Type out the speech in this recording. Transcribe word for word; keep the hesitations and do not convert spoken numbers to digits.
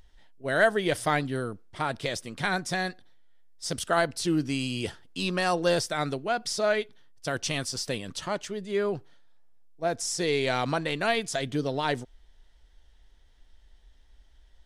wherever you find your podcasting content. Subscribe to the email list on the website. It's our chance to stay in touch with you. Let's see. Uh, Monday nights, I do the live